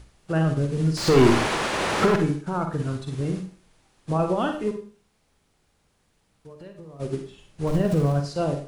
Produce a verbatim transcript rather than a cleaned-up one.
floundered in the sea. Prithee, hearken unto me. My wife, whatever I wish, whatever I say,